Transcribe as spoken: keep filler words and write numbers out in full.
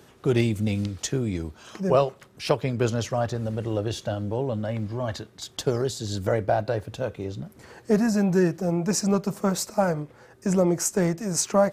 Good evening to you. Well, shocking business right in the middle of Istanbul and aimed right at tourists. This is a very bad day for Turkey, isn't it? It is indeed, and this is not the first time Islamic State is striking